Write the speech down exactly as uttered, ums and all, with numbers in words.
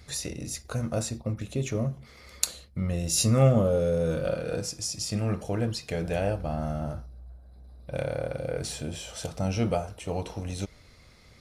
C'est quand même assez compliqué, tu vois. Mais sinon, euh, sinon le problème, c'est que derrière, ben, euh, sur certains jeux, bah, tu retrouves l'iso.